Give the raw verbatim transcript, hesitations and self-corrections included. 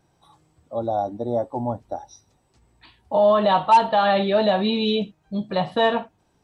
Hola Andrea, ¿cómo estás? Hola Pata y hola Vivi, un placer.